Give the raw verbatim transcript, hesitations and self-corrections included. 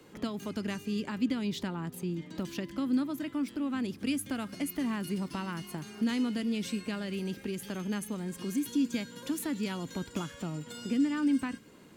Ktov fotografií a videoinštalácií. To všetko v novozrekonštruovaných priestoroch Esterházyho paláca. V najmodernejších galerijných priestoroch na Slovensku zistíte, čo sa dialo pod plachtou. Generálnym park